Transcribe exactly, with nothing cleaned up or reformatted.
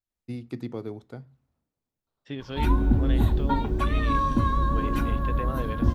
¿Y qué tipo te gusta? Si te soy honesto, eh, pues este tema de ver